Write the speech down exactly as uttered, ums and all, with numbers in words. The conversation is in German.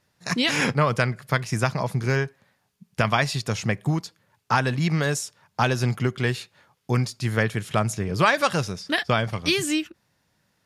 Ja. No, und dann packe ich die Sachen auf den Grill, dann weiß ich, das schmeckt gut, alle lieben es, alle sind glücklich und die Welt wird pflanzlicher. So einfach ist es. Ne? So einfach ist Easy. Es.